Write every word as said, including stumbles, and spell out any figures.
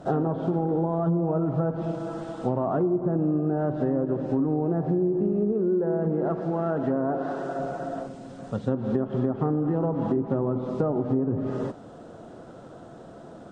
نصر الله والفتح ورأيت الناس يدخلون في دين الله أفواجا فسبح بحمد ربك واستغفره